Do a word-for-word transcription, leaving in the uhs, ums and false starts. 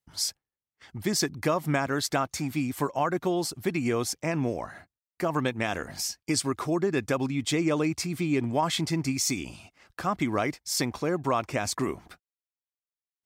Visit gov matters dot t v for articles, videos, and more. Government Matters is recorded at W J L A T V in Washington, D C Copyright Sinclair Broadcast Group.